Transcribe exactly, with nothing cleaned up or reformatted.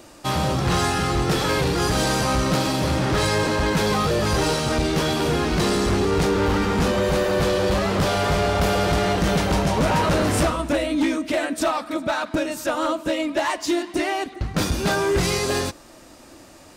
Talk about, but it's something that you did.